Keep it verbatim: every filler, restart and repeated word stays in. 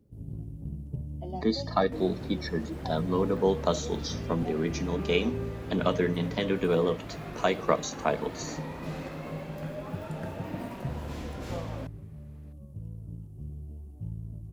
This title featured downloadable puzzles from the original game and other Nintendo-developed Picross titles.